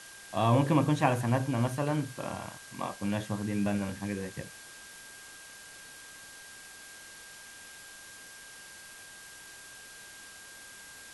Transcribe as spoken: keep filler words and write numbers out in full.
اه ممكن ما يكونش على سنتنا مثلا، فما كناش واخدين بالنا من حاجة زي كده.